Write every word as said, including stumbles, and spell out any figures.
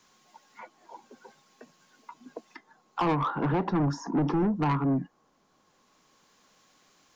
Auch Rettungsmittel waren